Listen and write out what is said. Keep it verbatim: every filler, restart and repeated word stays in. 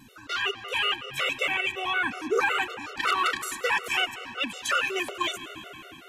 I can't take it anymore! Run! Alex, that's it! I'm shutting this place